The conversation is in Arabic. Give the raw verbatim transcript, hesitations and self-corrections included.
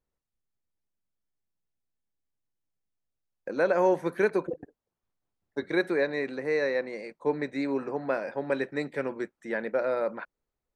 لا لا، هو فكرته كانت، فكرته يعني اللي هي يعني كوميدي، واللي هم هم الاثنين كانوا بت يعني بقى